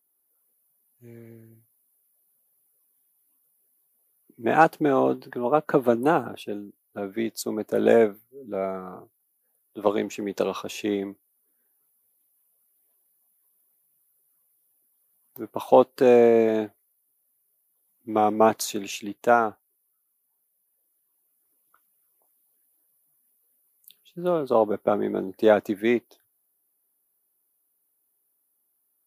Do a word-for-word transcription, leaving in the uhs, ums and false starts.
מעט מאוד, רק כוונה של להביא תשומת הלב לדברים שמתרחשים, ופחות uh, מאמץ של שליטה, שזו זו הרבה פעמים הנטייה הטבעית.